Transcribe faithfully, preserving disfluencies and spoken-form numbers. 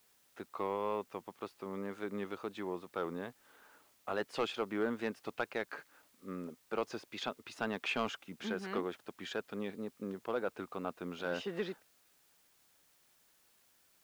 tylko to po prostu nie wy nie wychodziło zupełnie, ale coś robiłem, więc to tak jak, mm, proces pisza pisania książki przez Mhm. kogoś, kto pisze, to nie nie nie polega tylko na tym, że Siedzisz i